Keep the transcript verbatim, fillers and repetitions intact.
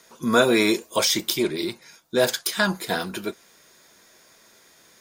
Moe Oshikiri left CamCam to become